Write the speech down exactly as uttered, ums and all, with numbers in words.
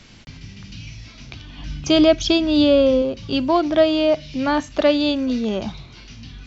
телеобщение и бодрое настроение.